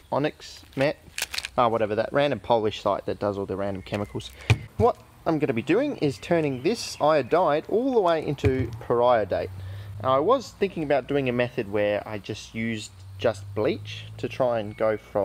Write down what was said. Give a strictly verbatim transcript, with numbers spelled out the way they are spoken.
Onyx Met, oh, whatever, that random Polish site that does all the random chemicals. What I'm going to be doing is turning this iodide all the way into periodate. Now, I was thinking about doing a method where I just used just bleach to try and go from